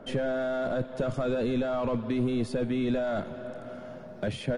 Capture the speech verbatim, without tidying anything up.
شاء اتخذ إلى ربه سبيلا. أشهد